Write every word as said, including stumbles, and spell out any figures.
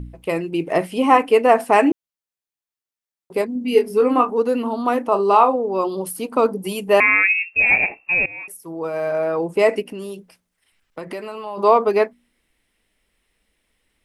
كان بيبقى فيها كده فن، وكان بيبذلوا مجهود ان هم يطلعوا موسيقى جديدة و... وفيها تكنيك. فكان الموضوع بجد